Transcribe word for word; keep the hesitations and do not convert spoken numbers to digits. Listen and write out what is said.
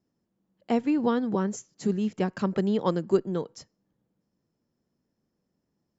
everyone wants to leave their company on a good note